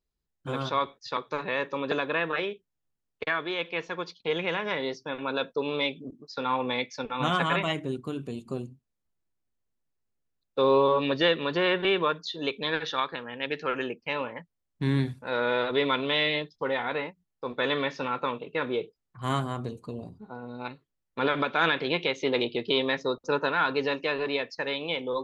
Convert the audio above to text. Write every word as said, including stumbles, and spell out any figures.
मतलब हाँ। शौक शौक तो है, तो मुझे लग रहा है भाई, क्या अभी एक ऐसा कुछ खेल खेला जाए जिसमें मतलब तुम एक सुनाओ मैं एक सुनाऊं, हाँ ऐसा हाँ करें। भाई, बिल्कुल बिल्कुल। तो मुझे मुझे भी बहुत लिखने का शौक है, मैंने भी थोड़े लिखे हुए हैं। हम्म। अ, अभी मन में थोड़े आ रहे हैं, तो पहले मैं सुनाता हूँ, ठीक है अभी एक। हाँ हाँ बिल्कुल भाई। अ, मतलब बताना ठीक है कैसी लगी, क्योंकि मैं सोच रहा था ना आगे चल के अगर ये अच्छा रहेंगे, लोग